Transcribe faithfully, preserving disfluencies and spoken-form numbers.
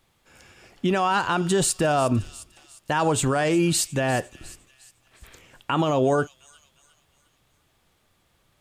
You know, I, I'm just, um, I was raised that I'm going to work